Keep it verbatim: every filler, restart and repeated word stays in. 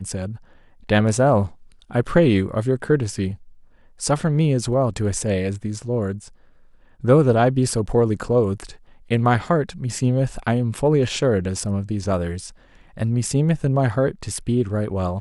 and said, Damosel, I pray you of your courtesy, suffer me as well to essay as these lords. Though that I be so poorly clothed, in my heart meseemeth I am fully assured as some of these others, and meseemeth in my heart to speed right well.